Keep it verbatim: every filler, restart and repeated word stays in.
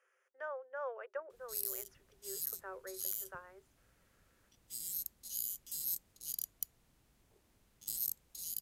No, no, I don't know you, answered the youth without raising his eyes.